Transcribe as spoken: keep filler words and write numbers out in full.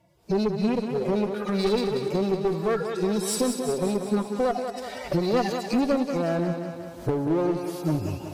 in the beautiful, in the creative, in the diverse, in the simple, in the complex, and yes, even in the really funny.